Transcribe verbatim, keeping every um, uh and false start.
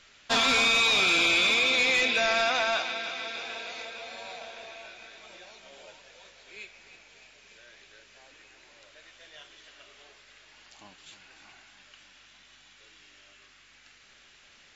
قليلا